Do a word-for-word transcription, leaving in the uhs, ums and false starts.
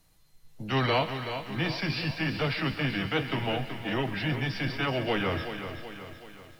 De là, nécessité d'acheter les vêtements et objets nécessaires au voyage.